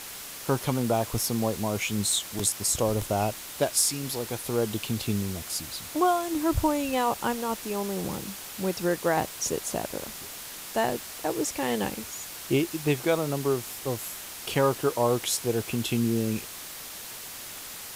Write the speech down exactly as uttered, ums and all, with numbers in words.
her coming back with some White Martians was the start of that. That seems like a thread to continue next season. Well, and her pointing out, I'm not the only one with regrets, et cetera. That that was kind of nice. It, they've got a number of, of character arcs that are continuing